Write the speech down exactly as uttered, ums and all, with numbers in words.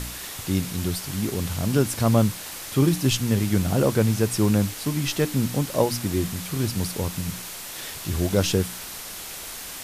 den Industrie- und Handelskammern, touristischen Regionalorganisationen sowie Städten und ausgewählten Tourismusorten. Die Hoga-Chef